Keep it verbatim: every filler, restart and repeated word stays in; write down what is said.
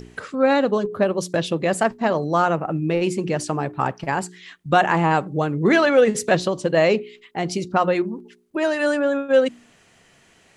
incredible, incredible special guests. I've had a lot of amazing guests on my podcast, but I have one really, really special today. And she's probably really, really, really, really